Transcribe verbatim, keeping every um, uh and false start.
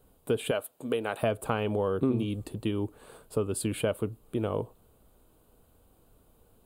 the chef may not have time or mm. need to do. So the sous chef would, you know,